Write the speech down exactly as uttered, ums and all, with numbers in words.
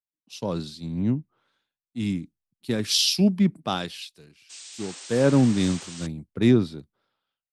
sozinho e que as subpastas que operam dentro da empresa